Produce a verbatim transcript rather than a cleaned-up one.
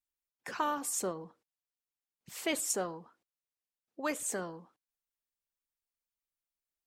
castle, thistle, whistle.